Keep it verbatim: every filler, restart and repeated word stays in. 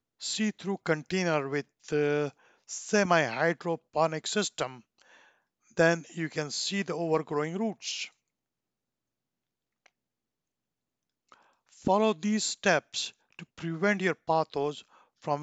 see-through container with uh, semi-hydroponic system, then you can see the overgrowing roots. Follow these steps to prevent your pothos from